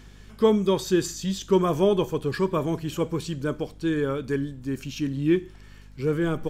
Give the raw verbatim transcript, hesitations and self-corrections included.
Comme dans C S six, comme avant dans Photoshop, avant qu'il soit possible d'importer euh, des, des fichiers liés, j'avais importé